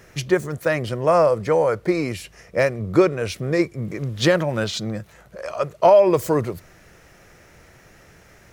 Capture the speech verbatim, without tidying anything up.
These different things in love, joy, peace, and goodness, meek, gentleness, and all the fruit of